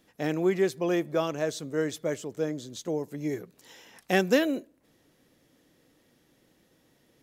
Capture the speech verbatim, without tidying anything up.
And we just believe God has some very special things in store for you. And then